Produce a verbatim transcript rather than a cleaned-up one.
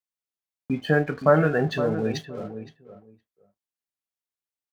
You turned the planet into a waste.